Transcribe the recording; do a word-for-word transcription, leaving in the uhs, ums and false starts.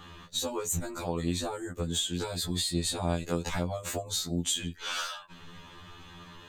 稍微参考了一下日本时代所写下来的台湾风俗志，